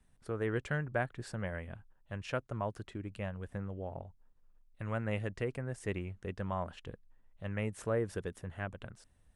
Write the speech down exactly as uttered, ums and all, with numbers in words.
So they returned back to Samaria, and shut the multitude again within the wall. And when they had taken the city, they demolished it, and made slaves of its inhabitants.